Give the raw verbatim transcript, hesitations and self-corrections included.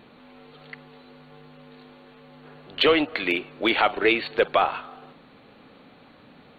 Jointly, we have raised the bar.